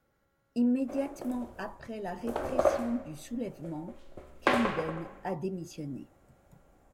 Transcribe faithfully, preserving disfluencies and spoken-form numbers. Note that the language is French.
Immédiatement après la répression du soulèvement, Camden a démissionné.